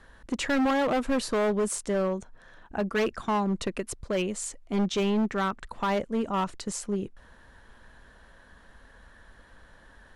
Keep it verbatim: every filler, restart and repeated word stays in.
The turmoil of her soul was stilled. A great calm took its place, and Jane dropped quietly off to sleep.